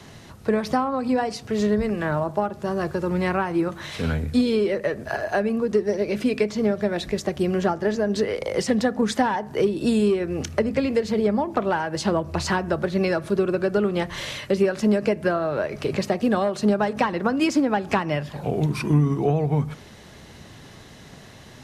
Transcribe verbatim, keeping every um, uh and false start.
Però estàvem aquí baix, precisament, a la porta de Catalunya Ràdio, sí, i ha vingut, en fi, aquest senyor que que està aquí amb nosaltres, doncs se'ns ha acostat i, i ha dit que li interessaria molt parlar d'això del passat, del present i del futur de Catalunya. És a dir, el senyor aquest de, que, que està aquí, no? El senyor Vallcaner. Bon dia, senyor Vallcaner. Oh, hola.